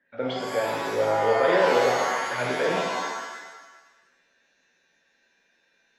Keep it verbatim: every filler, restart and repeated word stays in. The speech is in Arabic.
بامسك يعني و واغيّر والّا في حد تاني؟